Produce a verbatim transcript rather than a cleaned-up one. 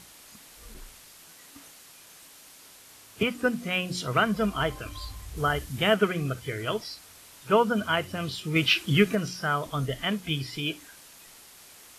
It contains random items like gathering materials, golden items which you can sell on the N P C,